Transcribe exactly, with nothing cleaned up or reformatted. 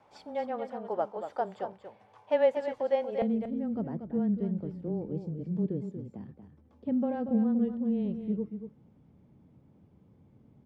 십 년형을 선고받고 수감 중. 해외에서 체포된 이란인 세 명과 맞교환된 것으로 외신들은 보도했습니다. 캔버라 공항을 통해 귀국